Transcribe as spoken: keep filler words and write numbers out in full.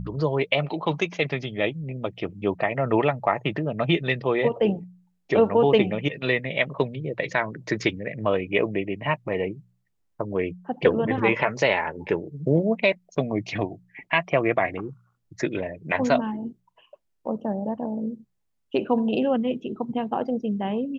Đúng rồi, em cũng không thích xem chương trình đấy, nhưng mà kiểu nhiều cái nó nố lăng quá thì tức là nó hiện lên thôi ấy. Vô tình. Kiểu Ừ, nó vô vô tình nó tình. hiện lên ấy, em cũng không nghĩ là tại sao chương trình nó lại mời cái ông đấy đến hát bài đấy. Xong rồi Thật sự kiểu luôn bên á dưới hả? khán giả kiểu hú hét, xong rồi kiểu hát theo cái bài đấy, thực sự là đáng Ôi sợ. mà, ôi trời đất ơi, chị không nghĩ luôn đấy, chị không theo dõi chương trình đấy.